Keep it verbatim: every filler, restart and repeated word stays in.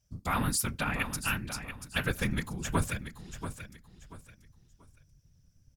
balance their diet and everything that goes with it.